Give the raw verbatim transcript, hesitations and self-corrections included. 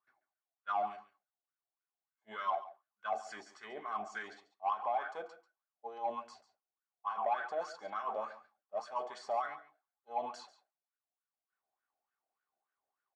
dann für das System an sich arbeitet und arbeitest, genau, das, das wollte ich sagen, und